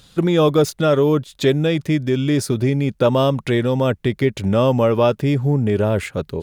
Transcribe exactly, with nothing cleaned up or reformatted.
સત્તરમી ઓગસ્ટના રોજ ચેન્નઈથી દિલ્હી સુધીની તમામ ટ્રેનોમાં ટિકિટ ન મળવાથી હું નિરાશ હતો.